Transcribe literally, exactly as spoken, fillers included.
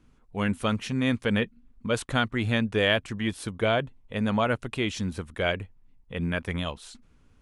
or in function infinite, must comprehend the attributes of God and the modifications of God, and nothing else.